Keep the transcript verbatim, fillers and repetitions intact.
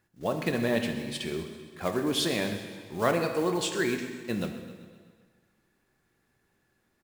One can imagine these two, covered with sand, running up the little street in the